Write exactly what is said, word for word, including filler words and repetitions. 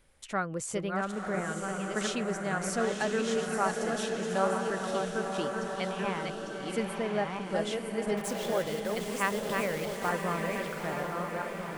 Armstrong was sitting on the ground, for she was now so utterly exhausted she could no longer keep her feet, and had, since they left the bush, been supported and half carried by Ronald and Greta.